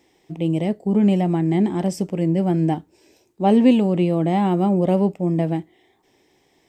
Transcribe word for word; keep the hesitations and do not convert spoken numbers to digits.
அப்படிங்கிற குறுநில மன்னன் அரசு புரிந்து வந்தான். வல்வில் ஓரியோட அவன் உறவு பூண்டவன்.